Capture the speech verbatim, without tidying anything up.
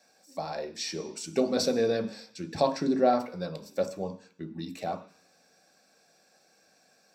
five shows. So don't miss any of them. So we talk through the draft, and then on the fifth one, we recap